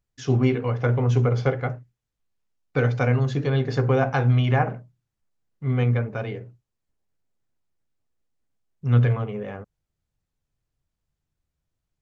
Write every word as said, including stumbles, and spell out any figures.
subir o estar como súper cerca, pero estar en un sitio en el que se pueda admirar me encantaría. No tengo ni idea.